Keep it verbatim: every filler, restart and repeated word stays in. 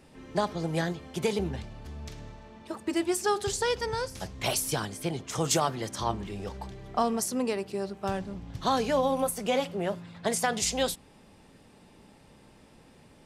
Ne yapalım yani? Gidelim mi? Yok bir de bizle otursaydınız. Ay pes yani, senin çocuğa bile tahammülün yok. Olması mı gerekiyordu pardon? Ha yok, olması gerekmiyor. Hani sen düşünüyorsun.